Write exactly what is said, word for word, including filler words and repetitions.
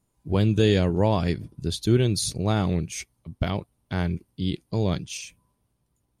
When they arrive, the students lounge about and eat a lunch.